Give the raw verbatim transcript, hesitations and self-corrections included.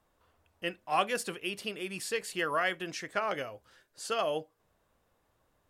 In August of eighteen eighty-six, he arrived in Chicago. So,